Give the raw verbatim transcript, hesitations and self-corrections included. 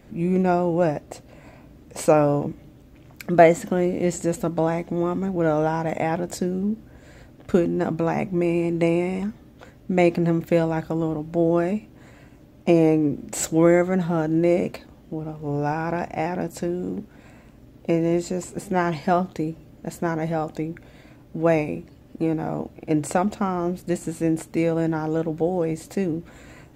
you know what. So basically it's just a black woman with a lot of attitude, putting a black man down, making him feel like a little boy, and swerving her neck with a lot of attitude. And it's just, it's not healthy. That's not a healthy way, you know. And sometimes this is instilled in our little boys too.